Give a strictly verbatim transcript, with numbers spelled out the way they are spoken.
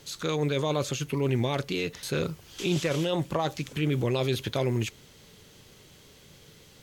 că undeva la sfârșitul lunii martie să internăm practic primii bolnavi în spitalul municipal.